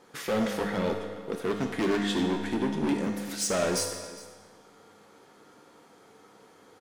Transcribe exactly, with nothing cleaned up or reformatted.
her friend for help. With her computer, she repeatedly emphasized